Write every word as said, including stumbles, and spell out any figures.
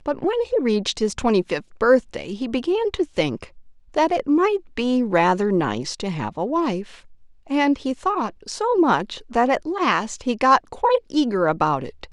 But when he reached his twenty-fifth birthday, he began to think that it might be rather nice to have a wife. And he thought so much that at last he got quite eager about it.